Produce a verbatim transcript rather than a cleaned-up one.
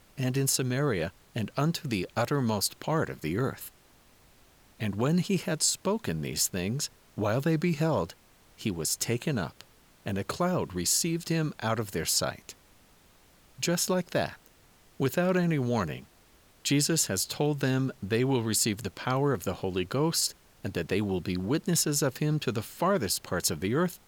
and in Samaria, and unto the uttermost part of the earth. And when he had spoken these things, while they beheld, he was taken up, and a cloud received him out of their sight. Just like that, without any warning, Jesus has told them they will receive the power of the Holy Ghost, and that they will be witnesses of him to the farthest parts of the earth,